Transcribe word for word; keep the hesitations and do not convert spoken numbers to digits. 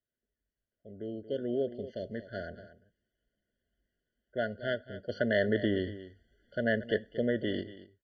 ผมดูก็รู้ว่าผมสอบไม่ผ่านกลางภาคผมก็คะแนนไม่ดีคะแนนเก็บก็ไม่ดี